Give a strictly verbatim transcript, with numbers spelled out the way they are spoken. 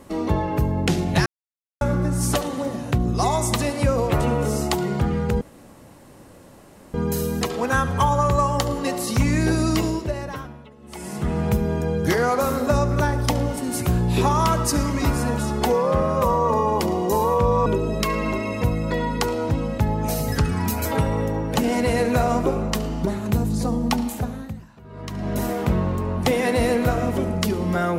My